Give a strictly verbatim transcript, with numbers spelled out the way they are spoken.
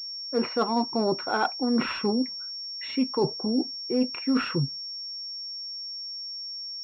Elle se rencontre à Honshu, Shikoku et Kyūshū.